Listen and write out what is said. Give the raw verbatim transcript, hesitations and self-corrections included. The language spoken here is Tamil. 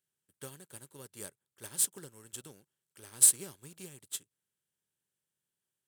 டான கணக்கு வாத்தியார் கிளாஸுக்குள்ள நுழைஞ்சதும் கிளாஸே அமைதியாயிடுச்சு.